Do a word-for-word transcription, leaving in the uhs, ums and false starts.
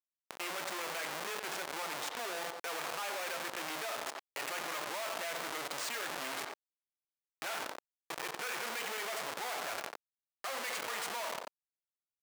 He went to a magnificent running school that would highlight everything he does. It's like when a broadcaster goes to Syracuse. Now, it, it doesn't make you any less of a broadcaster. That would make you pretty smart.